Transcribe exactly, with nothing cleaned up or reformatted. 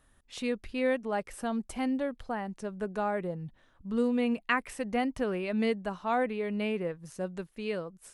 She appeared like some tender plant of the garden, blooming accidentally amid the hardier natives of the fields.